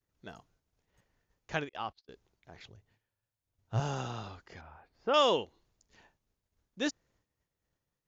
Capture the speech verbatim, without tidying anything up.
No. Kind of the opposite, actually. Oh, God. So, this